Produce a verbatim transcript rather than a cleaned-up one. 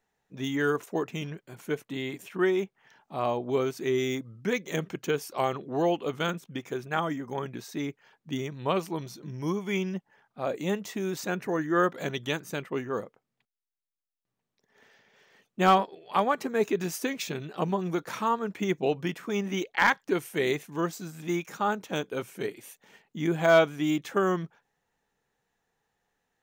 The year fourteen fifty-three uh, was a big impetus on world events, because now you're going to see the Muslims moving uh, into Central Europe and against Central Europe. Now, I want to make a distinction among the common people between the act of faith versus the content of faith. You have the term